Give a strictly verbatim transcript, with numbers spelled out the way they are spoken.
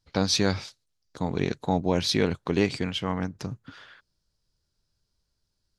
instancias como, podría- como puede haber sido el colegio en ese momento.